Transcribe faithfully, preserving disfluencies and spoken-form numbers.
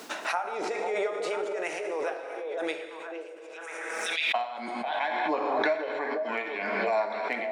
How do you think your young team's going to handle that? I mean, um, I, look, we're going to for the division. Um, I think